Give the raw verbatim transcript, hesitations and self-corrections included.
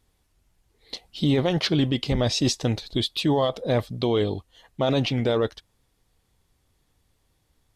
He eventually became assistant to Stuart F. Doyle, managing director.